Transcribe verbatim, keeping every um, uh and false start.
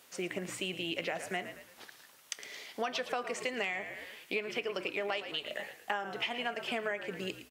so you can see the adjustment. Once you're focused in there, you're going to take a look at your light meter. Um, depending on the camera, it could be